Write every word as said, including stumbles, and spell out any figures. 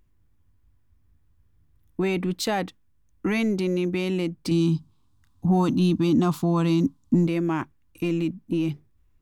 Weedu Chad rendini be leddi hooɗiiɓe nafoore ndema e liɗɗi en.